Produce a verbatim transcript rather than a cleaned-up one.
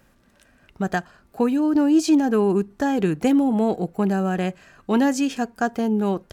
また雇用の維持などを訴えるデモも行われ、同じ百貨店の